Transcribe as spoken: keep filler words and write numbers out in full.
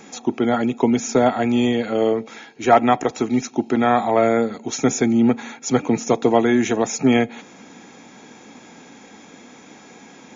skupina, ani komise, ani žádná pracovní skupina, ale usnesením jsme konstatovali, že vlastně